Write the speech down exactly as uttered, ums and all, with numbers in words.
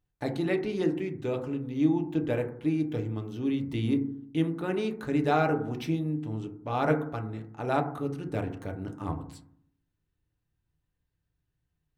اَکہِ لٹہِ ییٚلہِ تُہۍ دٲخلہٕ نِیو تہٕ ڈایریکٹری تۄہہِ منظوٗری دِیہِ، اِمکٲنی خٔریٖدار وٕچھن تُہنٛز پارک پننہِ علاقہٕ خٲطرٕ درٕج کرنہٕ آمٕژ۔